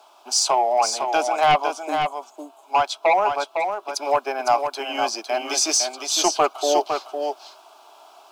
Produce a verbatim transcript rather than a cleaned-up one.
and so on. So it doesn't on. have, it doesn't a, have a much power, much but power, but it's more than enough more to than use use it. And this is, and this super, is cool. super cool.